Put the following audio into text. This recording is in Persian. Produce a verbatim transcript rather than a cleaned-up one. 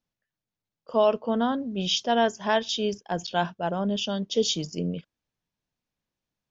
کارکنان بیشتر از هر چیز از رهبرانشان چه چیزی می‌خواهند؟